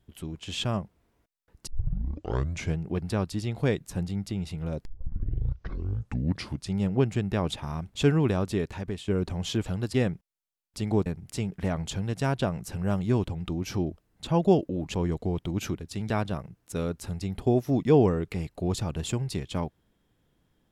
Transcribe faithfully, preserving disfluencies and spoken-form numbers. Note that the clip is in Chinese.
足之上。全文教基金会曾经进行了独处经验问卷调查，深入了解台北市儿童视房的件。经过近两成的家长曾让幼童独处，超过五周有过独处的经家长，则曾经托付幼儿给国小的兄姐照顾。